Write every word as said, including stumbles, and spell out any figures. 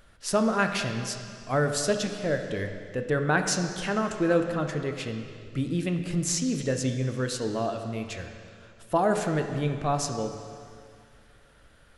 Some actions are of such a character that their maxim cannot without contradiction be even conceived as a universal law of nature, far from it being possible